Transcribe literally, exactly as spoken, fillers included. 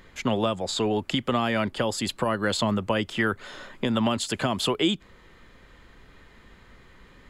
level. So we'll keep an eye on Kelsey's progress on the bike here in the months to come. So eight